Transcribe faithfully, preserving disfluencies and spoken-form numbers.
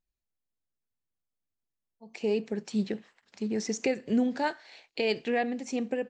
Ok, Portillo. Portillo. Si es que nunca, eh, realmente siempre